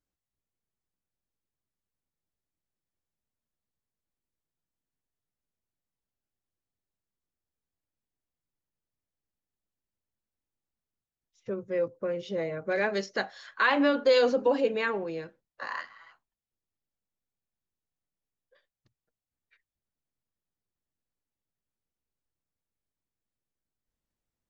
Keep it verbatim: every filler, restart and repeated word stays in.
Deixa eu ver o Pangeia. Agora ver se tá. Ai, meu Deus, eu borrei minha unha.